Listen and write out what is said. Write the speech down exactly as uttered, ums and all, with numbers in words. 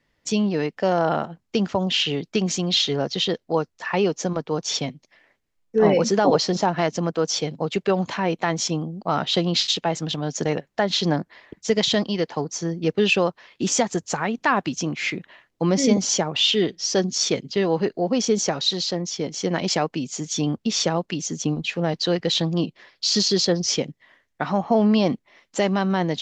已经有一个定风石、定心石了，就是我还有这么多钱。哦，我对，知道我身上还有这么多钱，我就不用太担心啊，生意失败什么什么之类的。但是呢，这个生意的投资也不是说一下子砸一大笔进去，我们先嗯小事深浅，就是我会我会先小事深浅，先拿一小笔资金，一小笔资金出来做一个生意，试试深浅，然后后面再慢慢的